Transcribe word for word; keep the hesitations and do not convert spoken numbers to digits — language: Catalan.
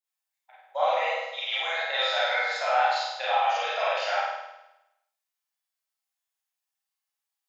Actualment hi viuen els darrers restants de la Masó de Talaixà.